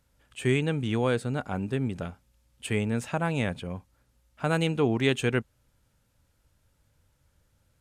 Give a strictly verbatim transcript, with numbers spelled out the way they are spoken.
죄인은 미워해서는 안 됩니다. 죄인은 사랑해야죠. 하나님도 우리의 죄를